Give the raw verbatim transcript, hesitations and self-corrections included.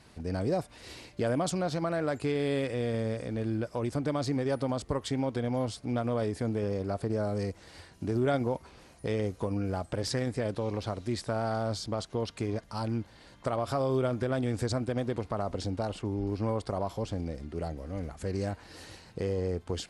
de Navidad. Y además una semana en la que eh, en el horizonte más inmediato, más próximo, tenemos una nueva edición de la Feria de, de Durango, eh, con la presencia de todos los artistas vascos que han trabajado durante el año incesantemente pues para presentar sus nuevos trabajos en, en Durango, ¿no? En la feria. Eh, pues